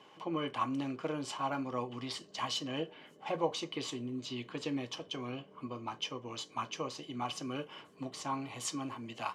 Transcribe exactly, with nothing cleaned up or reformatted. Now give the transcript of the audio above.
품을 담는 그런 사람으로 우리 자신을 회복시킬 수 있는지 그 점에 초점을 한번 맞추어 맞추어서 이 말씀을 묵상했으면 합니다.